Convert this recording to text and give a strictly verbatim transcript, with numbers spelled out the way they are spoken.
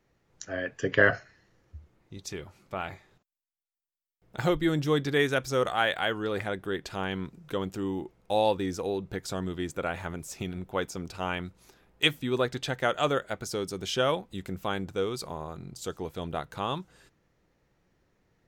All right. Take care. You too. Bye. I hope you enjoyed today's episode. I, I really had a great time going through all these old Pixar movies that I haven't seen in quite some time. If you would like to check out other episodes of the show, you can find those on circle of film dot com.